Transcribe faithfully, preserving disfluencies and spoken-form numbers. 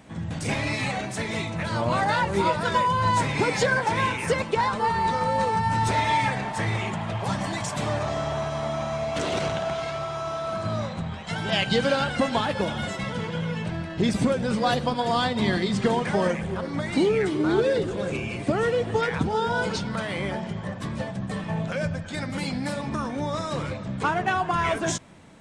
All right, Baltimore, put your hands together. T N T, what an explosion. Yeah, give it up for Michael. He's putting his life on the line here. He's going for it. thirty-foot plunge. I don't know, Miles.